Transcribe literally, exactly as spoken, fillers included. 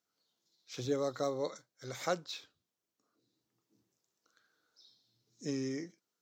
se lleva a cabo el Hajj y